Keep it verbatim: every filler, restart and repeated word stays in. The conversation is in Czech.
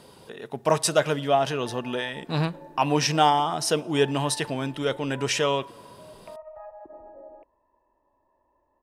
jako proč se takhle vývojáři rozhodli mm-hmm. a možná jsem u jednoho z těch momentů jako nedošel